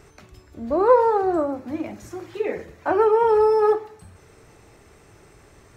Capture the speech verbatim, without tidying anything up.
Boo! Hey, I'm still here. Oh.